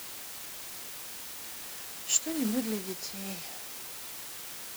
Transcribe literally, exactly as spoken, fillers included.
что нибудь для детей